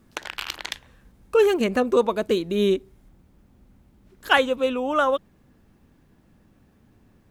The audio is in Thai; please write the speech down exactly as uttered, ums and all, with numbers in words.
ก็ยังเห็นทำตัวปกติดีใครจะไปรู้ล่ะว่า